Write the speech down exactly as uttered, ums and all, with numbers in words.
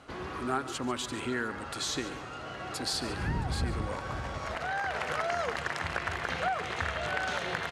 Not so much to hear, but to see, to see, to see the welcome.